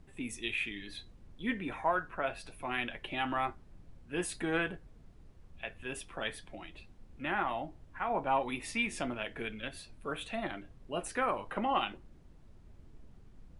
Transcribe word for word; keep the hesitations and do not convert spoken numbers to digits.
these issues, you'd be hard-pressed to find a camera this good at this price point. Now, how about we see some of that goodness firsthand? Let's go, come on!